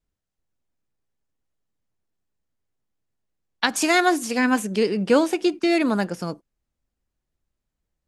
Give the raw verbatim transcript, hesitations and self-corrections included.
あ、違います、違います。業、業績っていうよりもなんかその、